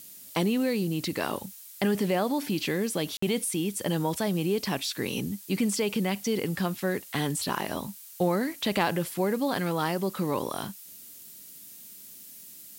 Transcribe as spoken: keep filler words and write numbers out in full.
anywhere you need to go. And with available features like heated seats and a multimedia touchscreen, you can stay connected in comfort and style. Or check out an affordable and reliable Corolla.